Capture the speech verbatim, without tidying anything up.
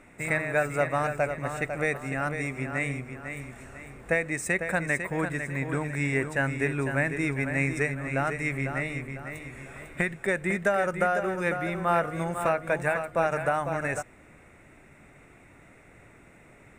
तेन गल ज़बान तक मैं शिकवे दी आंदी भी नहीं तेरी सेखन ने खो जितनी डूंगी ये चंद दिलू वेंदी भी नहीं ज़हन लांदी भी नहीं हिडक दीदार दारू है बीमार नूफा का झट पर दाहुने